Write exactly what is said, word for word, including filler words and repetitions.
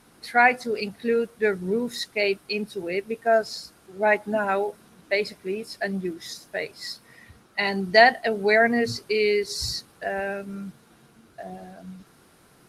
try to include the roofscape into it, because right now, basically, it's unused space. And that awareness is um, um,